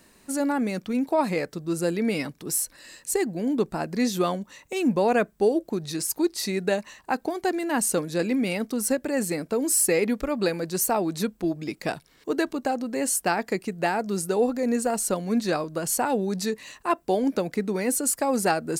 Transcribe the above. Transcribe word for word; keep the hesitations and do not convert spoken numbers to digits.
armazenamento incorreto dos alimentos. Segundo o Padre João, embora pouco discutida, a contaminação de alimentos representa um sério problema de saúde pública. O deputado destaca que dados da Organização Mundial da Saúde apontam que doenças causadas